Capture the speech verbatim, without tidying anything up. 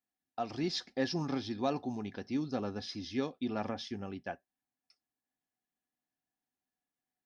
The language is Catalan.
El risc és un residual comunicatiu de la decisió i la racionalitat.